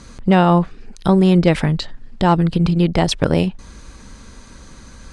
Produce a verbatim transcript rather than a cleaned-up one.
No, only indifferent, Dobbin continued desperately.